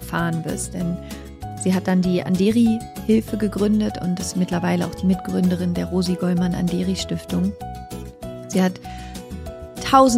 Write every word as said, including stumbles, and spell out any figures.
erfahren wirst. Denn sie hat dann die Anderi-Hilfe gegründet und ist mittlerweile auch die Mitgründerin der Rosi Gollmann Anderi Stiftung. Sie hat tausend